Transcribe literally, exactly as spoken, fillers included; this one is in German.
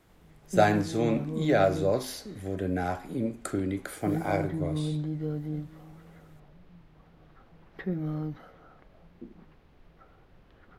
Sein Sohn Iasos wurde nach ihm König von Argos.